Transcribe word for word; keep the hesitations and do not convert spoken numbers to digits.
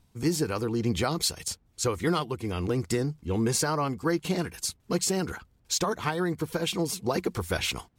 visit other leading job sites. So if you're not looking on LinkedIn, you'll miss out on great candidates like Sandra. Start hiring professionals like a professional.